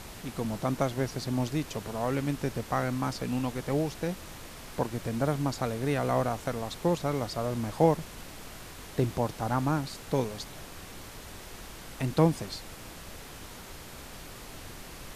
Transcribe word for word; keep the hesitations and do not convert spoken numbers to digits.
y como tantas veces hemos dicho, probablemente te paguen más en uno que te guste, porque tendrás más alegría a la hora de hacer las cosas, las harás mejor, te importará más todo esto. Entonces,